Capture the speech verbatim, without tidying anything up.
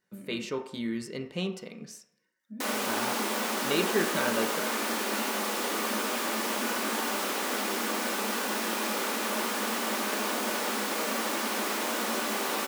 mm. facial cues in paintings. Mm. Uh, nature is kind of like the...